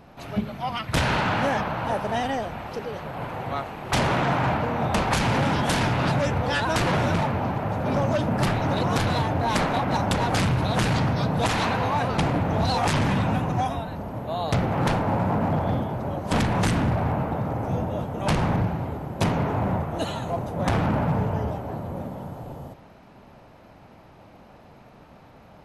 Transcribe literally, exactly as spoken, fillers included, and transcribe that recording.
Mình nó khó hả? Nè, nè, cái này này, chết đi. Vâng. Ôi, ngạt lắm. Ôi, ôi, ngạt